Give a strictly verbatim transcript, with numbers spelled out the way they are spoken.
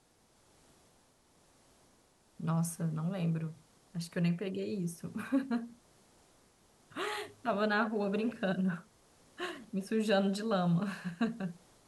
Nossa, não lembro. Acho que eu nem peguei isso. Tava na rua brincando, me sujando de lama.